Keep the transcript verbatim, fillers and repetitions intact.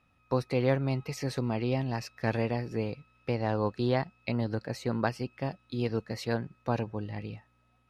Posteriormente se sumarían las carreras de Pedagogía en Educación Básica y Educación Parvularia.